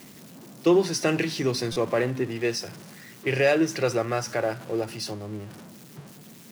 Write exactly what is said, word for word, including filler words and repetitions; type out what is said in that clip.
Todos están rígidos en su aparente viveza, irreales tras la máscara o la fisonomía.